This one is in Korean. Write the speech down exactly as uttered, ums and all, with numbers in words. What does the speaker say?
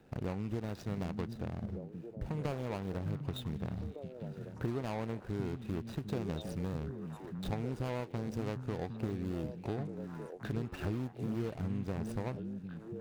영존하시는 아버지라 평강의 왕이라 할 것입니다. 그리고 나오는 그 뒤에 칠 절 말씀에 정사와 권세가 그 어깨 위에 있고 그는 다윗 위에 앉아서